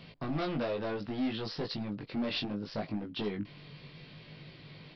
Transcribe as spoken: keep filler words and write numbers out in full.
On Monday there was the usual sitting of the Commission of the second of June.